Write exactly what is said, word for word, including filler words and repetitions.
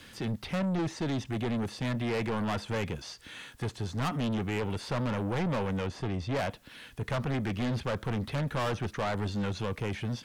It's in ten new cities beginning with San Diego and Las Vegas. This does not mean you'll be able to summon a Waymo in those cities yet. The company begins by putting ten cars with drivers in those locations